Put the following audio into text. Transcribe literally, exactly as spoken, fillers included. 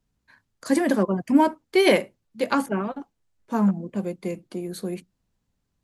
初めてかわかんない。泊まって、で、朝、パンを食べてっていう、そういう。